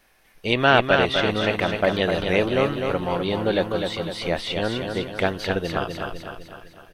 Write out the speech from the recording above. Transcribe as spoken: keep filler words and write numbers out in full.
Emma apareció en una campaña de Revlon promoviendo la concienciación del cáncer de mama.